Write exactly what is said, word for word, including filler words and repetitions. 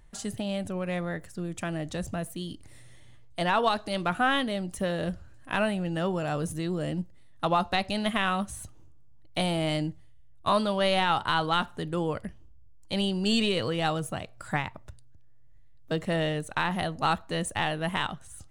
his hands or whatever because we were trying to adjust my seat. And I walked in behind him to, I don't even know what I was doing. I walked back in the house, and on the way out, I locked the door. And immediately I was like, crap, because I had locked us out of the house.